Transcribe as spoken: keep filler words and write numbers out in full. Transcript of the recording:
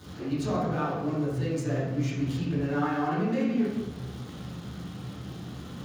And you talk about one of the things that you should be keeping an eye on. I mean, maybe you're,